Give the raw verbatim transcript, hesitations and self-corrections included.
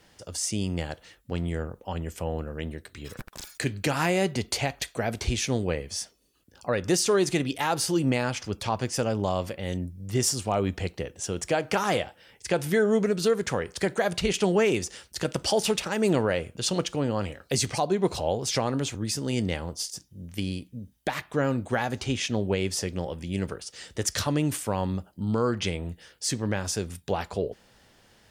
of seeing that when you're on your phone or in your computer. Could Gaia detect gravitational waves? All right, this story is going to be absolutely mashed with topics that I love, and this is why we picked it. So it's got Gaia, it's got the Vera Rubin Observatory, it's got gravitational waves, it's got the pulsar timing array. There's so much going on here. As you probably recall, astronomers recently announced the background gravitational wave signal of the universe that's coming from merging supermassive black holes.